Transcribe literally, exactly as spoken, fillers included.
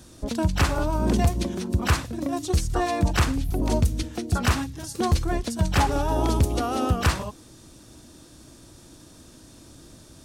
Stop hurting, I'm hoping that you'll stay with me for tonight. There's no greater love, love.